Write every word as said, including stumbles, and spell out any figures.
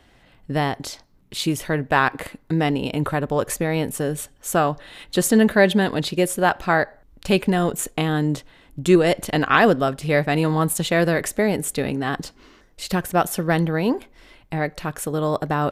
that she's heard back many incredible experiences. So just an encouragement when she gets to that part, take notes and do it. And I would love to hear if anyone wants to share their experience doing that. She talks about surrendering. Eric talks a little about